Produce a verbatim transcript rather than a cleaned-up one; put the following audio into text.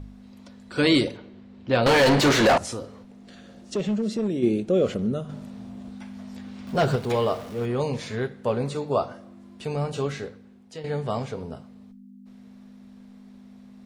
可以，两个人就是两次。健身中心里都有什么呢？那可多了，有游泳池、保龄球馆、乒乓球室、健身房什么的。